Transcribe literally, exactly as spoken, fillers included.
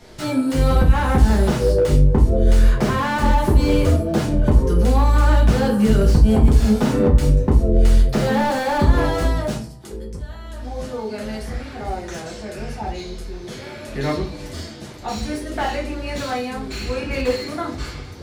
In your eyes, I feel the warmth of your skin. बहुत हो गया, मेरे से भी खराब हो जा रहा है सारे क्या अब? अब जो इसने पहले दी हुई है दवाइयाँ वही ले लेती हूँ ना।